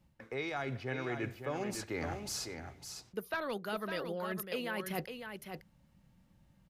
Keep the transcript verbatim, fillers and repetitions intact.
A I generated phone scams. The federal government warns A I tech. A I tech